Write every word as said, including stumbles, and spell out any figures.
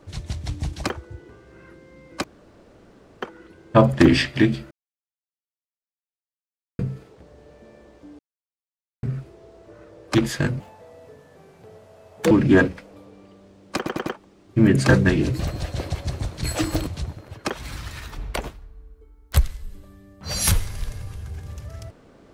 Tab değişiklik. Git sen. Full gel. Ümit sen de gel.